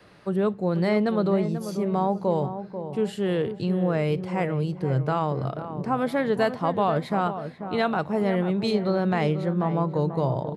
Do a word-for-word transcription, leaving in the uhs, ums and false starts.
我觉得国内那么多遗弃猫狗，就是因为太容易得到了，他们甚至在淘宝上一两百块钱人民币都能买一只猫猫狗狗。